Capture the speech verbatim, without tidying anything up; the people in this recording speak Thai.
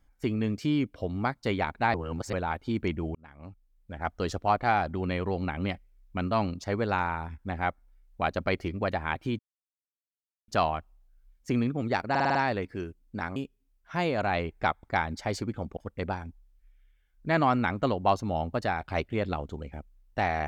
สิ่งหนึ่งที่ผมมักจะอยากได้เวลาที่ไปดูหนังนะครับโดยเฉพาะถ้าดูในโรงหนังเนี่ยมันต้องใช้เวลานะครับกว่าจะไปถึงกว่าจะหาที่จอดสิ่งหนึ่งที่ผมอยากได้ได้เลยคือหนังให้อะไรกับการใช้ชีวิตของผมได้บ้างแน่นอนหนังตลกเบาสมองก็จะคลายเครียดเราถูกไหมครับแต่